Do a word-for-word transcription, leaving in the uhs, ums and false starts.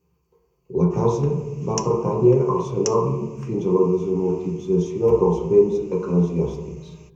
La casa va pertànyer al cenobi fins a la desamortització dels béns eclesiàstics.